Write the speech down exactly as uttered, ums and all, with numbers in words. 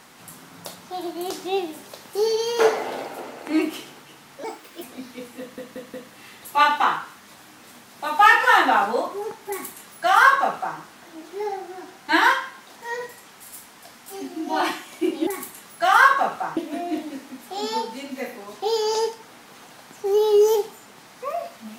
पापा पापा कहाँ है बाबू? कहाँ पापा? हाँ कहाँ पापा? दिन देखो